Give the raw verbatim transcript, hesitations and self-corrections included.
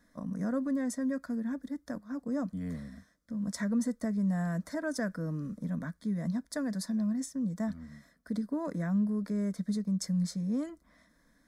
어, 뭐 여러 분야에서 협력하기로 합의를 했다고 하고요. 예. 또 뭐 자금 세탁이나 테러 자금 이런 막기 위한 협정에도 서명을 했습니다. 음. 그리고 양국의 대표적인 증시인